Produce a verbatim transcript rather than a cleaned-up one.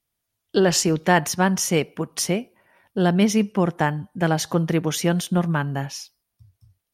Les ciutats van ser, potser, la més important de les contribucions normandes.